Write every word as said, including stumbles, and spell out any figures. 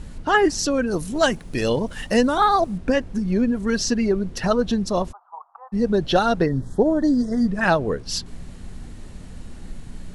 I sort of like Bill, and I'll bet the University of Intelligence office will get him a job in forty-eight hours.